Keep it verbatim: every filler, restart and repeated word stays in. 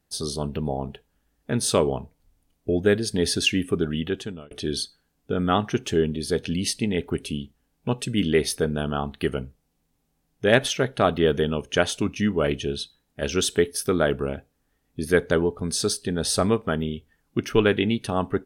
on demand, and so on. All that is necessary for the reader to note is the amount returned is at least in equity, not to be less than the amount given. The abstract idea then of just or due wages, as respects the labourer, is that they will consist in a sum of money which will at any time procure